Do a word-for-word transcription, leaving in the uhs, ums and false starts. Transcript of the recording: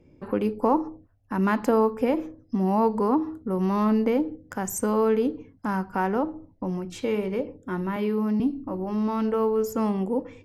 kuliko amatooke, muwogo, lumonde, kasooli, akalo, omuceere, amayuuni, obummonde obuzungu,